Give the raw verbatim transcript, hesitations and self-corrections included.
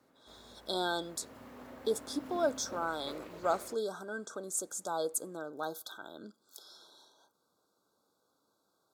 And if people are trying roughly one hundred twenty-six diets in their lifetime,